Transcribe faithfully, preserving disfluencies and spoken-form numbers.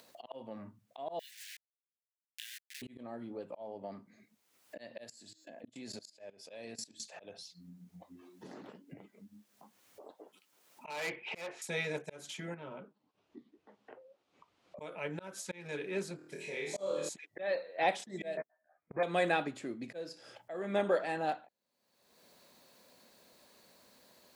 All of them. All you can argue with all of them. Jesus status. Es su status. I can't say that that's true or not. But I'm not saying that it isn't the case. Uh, that, actually, that that might not be true, because I remember Anna